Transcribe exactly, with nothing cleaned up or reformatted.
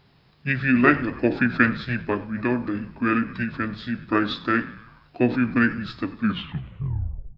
If you like a coffee fancy but without the equality fancy price tag, Coffee Break is the place.